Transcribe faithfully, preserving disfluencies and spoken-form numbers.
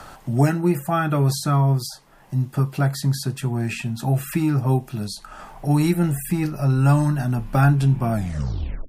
When we find ourselves in perplexing situations, or feel hopeless, or even feel alone and abandoned by you,